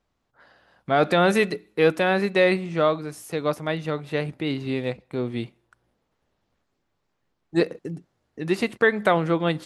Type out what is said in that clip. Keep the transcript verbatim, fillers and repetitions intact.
Mas eu tenho umas, ide- eu tenho umas ideias de jogos, assim, você gosta mais de jogos de R P G, né? Que eu vi. De- de- Deixa eu te perguntar, um jogo antigo